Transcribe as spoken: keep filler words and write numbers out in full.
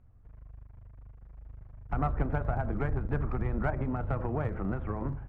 I must confess I had the greatest difficulty in dragging myself away from this room.